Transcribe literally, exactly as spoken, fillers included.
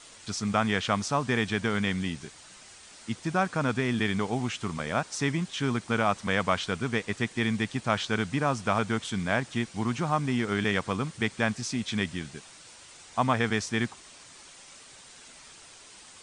açısından yaşamsal derecede önemliydi. İktidar kanadı ellerini ovuşturmaya, sevinç çığlıkları atmaya başladı ve eteklerindeki taşları biraz daha döksünler ki, vurucu hamleyi öyle yapalım, beklentisi içine girdi. Ama hevesleri